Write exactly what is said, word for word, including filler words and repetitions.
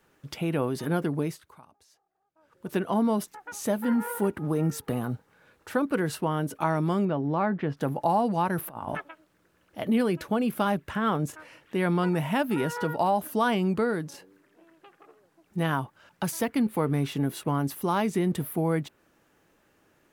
potatoes, and other waste crops. With an almost seven-foot wingspan, trumpeter swans are among the largest of all waterfowl. At nearly twenty-five pounds, they are among the heaviest of all flying birds. Now, a second formation of swans flies in to forage.